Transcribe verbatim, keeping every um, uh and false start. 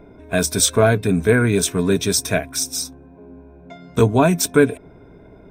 as described in various religious texts. The widespread